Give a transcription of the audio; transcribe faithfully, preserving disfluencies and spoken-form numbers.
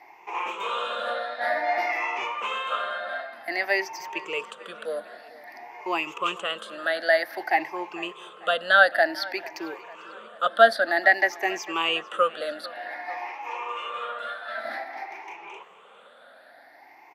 I never used to speak like to people who are important in my life, who can help me, but now I can speak to a person and understands my problems.